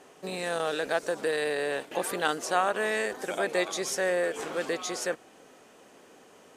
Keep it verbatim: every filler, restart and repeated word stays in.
Legate de cofinanțare trebuie decise, trebuie decise